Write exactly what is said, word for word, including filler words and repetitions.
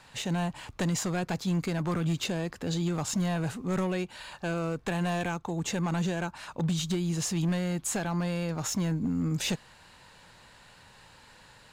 Šené tenisové tatínky nebo rodiče, kteří vlastně ve roli e, trenéra, kouče, manažéra objíždějí se svými dcerami vlastně vše.